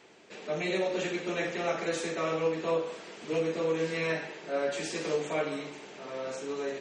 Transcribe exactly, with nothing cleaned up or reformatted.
Tam nejde o to, že bych to nechtěl nakreslit, ale bylo by to, bylo by to ode mě čistě troufalý.